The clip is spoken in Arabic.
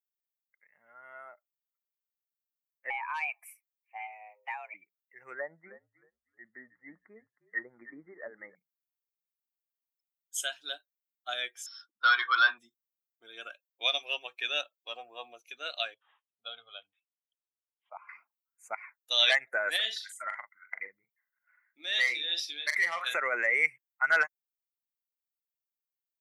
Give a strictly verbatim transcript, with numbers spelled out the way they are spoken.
آه، اياكس في الدوري الهولندي، البلجيكي، الانجليزي، الالماني. سهله. اياكس دوري هولندي من غير وانا مغمض كده وانا مغمض كده اياكس دوري هولندي. صح صح. طيب انت الصراحه في الحاجات دي ماشي ماشي ماشي. شكلي هخسر ولا ايه؟ انا لا